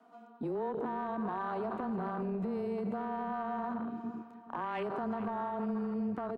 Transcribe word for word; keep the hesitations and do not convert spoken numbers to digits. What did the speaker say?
Yopamayatanan Veda Ayatanavan